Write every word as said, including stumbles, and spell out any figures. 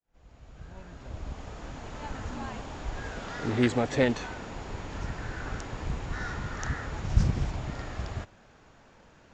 And here's my tent.